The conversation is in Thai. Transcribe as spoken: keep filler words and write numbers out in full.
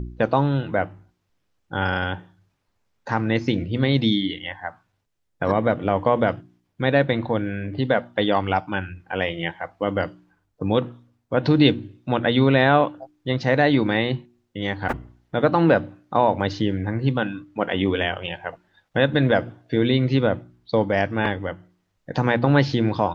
จะต้องแบบอ่าทำในสิ่งที่ไม่ดีอย่างเงี้ยครับแต่ว่าแบบเราก็แบบไม่ได้เป็นคนที่แบบไปยอมรับมันอะไรอย่างเงี้ยครับว่าแบบสมมติวัตถุดิบหมดอายุแล้วยังใช้ได้อยู่ไหมอย่างเงี้ยครับเราก็ต้องแบบเอาออกมาชิมทั้งที่มันหมดอายุแล้วอย่างเงี้ยครับมันจะเป็นแบบฟีลลิ่งที่แบบโซแบดมากแบบทำไมต้องมาชิมของ